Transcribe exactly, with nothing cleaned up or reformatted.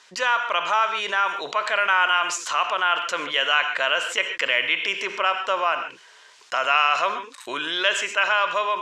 प्रभावीनाम् उपकरणानां स्थापनार्थं यदा करस्य क्रेडिट् इति प्राप्तवान् तदाहम् उल्लसितः अभवम्।